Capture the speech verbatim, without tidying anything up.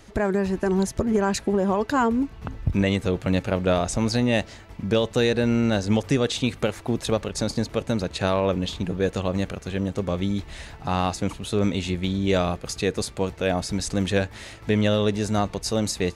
Pravda, že tenhle sport děláš kvůli holkám? Není to úplně pravda. Samozřejmě byl to jeden z motivačních prvků, třeba proč jsem s tím sportem začal, ale v dnešní době je to hlavně proto, že mě to baví a svým způsobem i živí a prostě je to sport a já si myslím, že by měli lidi znát po celém světě.